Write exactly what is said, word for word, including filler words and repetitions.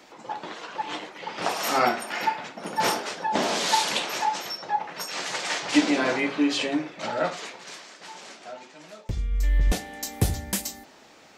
Alright. Give me an I V, please, Jane. Alright.